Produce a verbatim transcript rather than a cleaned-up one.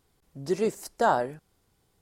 dryftar